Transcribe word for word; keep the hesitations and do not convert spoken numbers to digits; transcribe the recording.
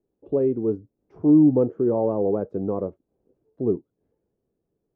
played was true Montreal Alouettes and not a fluke.